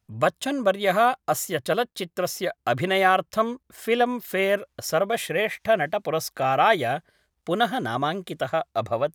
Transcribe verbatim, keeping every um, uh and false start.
बच्चन्वर्यः अस्य चलच्चित्रस्य अभिनयार्थं फिल्म् फेर् सर्वश्रेष्ठनटपुरस्काराय पुनः नामाङ्कितः अभवत्।